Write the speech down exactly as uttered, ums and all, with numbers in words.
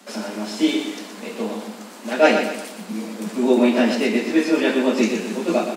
重なりますし、えっと、長い符号語に対して別々の略語がついているということが